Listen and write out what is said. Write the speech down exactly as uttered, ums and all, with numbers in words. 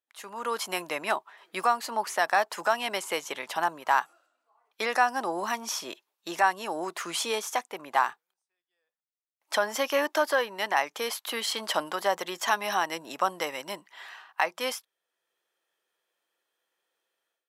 줌으로 진행되며 유광수 목사가 두 강의 메시지를 전합니다. 일 강은 오후 한 시, 이 강이 오후 두 시에 시작됩니다. 전 세계에 흩어져 있는 알티에스 출신 전도자들이 참여하는 이번 대회는 알티에스